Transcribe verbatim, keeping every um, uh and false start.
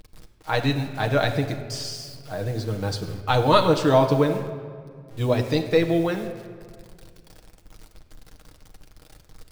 I didn't. I don't. I think it's. I think it's going to mess with them. I want Montreal to win. Do I think they will win?